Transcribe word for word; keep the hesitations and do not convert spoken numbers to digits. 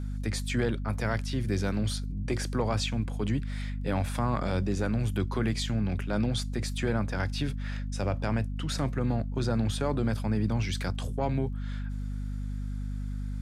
textuelles interactives, des annonces d'exploration de produits et enfin euh, des annonces de collection. Donc l'annonce textuelle interactive, ça va permettre tout simplement aux annonceurs de mettre en évidence jusqu'à trois mots